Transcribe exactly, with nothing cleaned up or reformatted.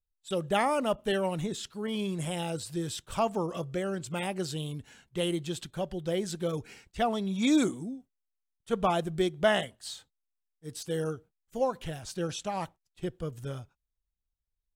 So Don up there on his screen has this cover of Barron's Magazine dated just a couple days ago telling you to buy the big banks. It's their forecast, their stock tip of the